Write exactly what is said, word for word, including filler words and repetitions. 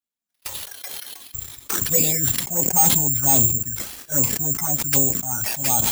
create four possible browsers, or four possible uh, slots